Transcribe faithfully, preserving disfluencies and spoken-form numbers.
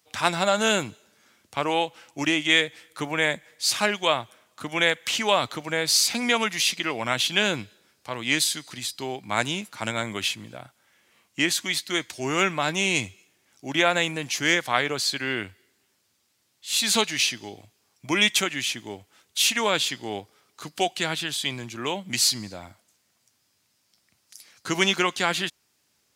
단 하나는 바로 우리에게 그분의 살과 그분의 피와 그분의 생명을 주시기를 원하시는 바로 예수 그리스도만이 가능한 것입니다. 예수 그리스도의 보혈만이 우리 안에 있는 죄의 바이러스를 씻어주시고 물리쳐 주시고 치료하시고 극복해 하실 수 있는 줄로 믿습니다. 그분이 그렇게 하실